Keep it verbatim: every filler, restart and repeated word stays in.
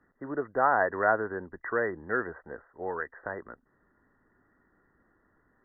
he would have died rather than betray nervousness or excitement.